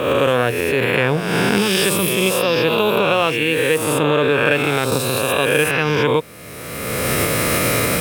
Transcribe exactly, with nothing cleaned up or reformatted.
Ja umiem, že som si myslel, že toľko veľa zlých vecí som urobil predtým, ako som sa stal kresťanom,